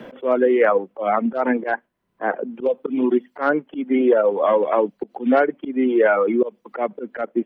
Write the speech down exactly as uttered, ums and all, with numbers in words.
سوالي او همدارنګه دوه په نورستان کې دي او او او په کونړ کې دي او یو په کاپیسا